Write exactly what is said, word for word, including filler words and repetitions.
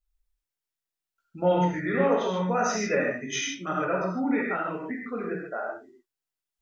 Molti di loro sono quasi identici, ma per alcuni hanno piccoli dettagli.